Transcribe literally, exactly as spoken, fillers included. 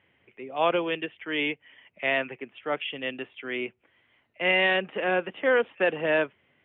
the auto industry and the construction industry. And uh, the tariffs that have